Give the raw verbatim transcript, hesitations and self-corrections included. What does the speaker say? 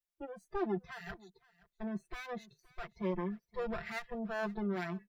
He was still detached, an astonished spectator, still but half involved in life,